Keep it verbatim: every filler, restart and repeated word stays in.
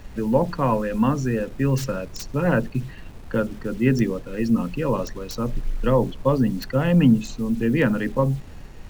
lokālie mazie pilsētas svētki, kad, kad iedzīvotāji iznāk ielās, lai satiktu draugus, paziņas, kaimiņus, un pie viena arī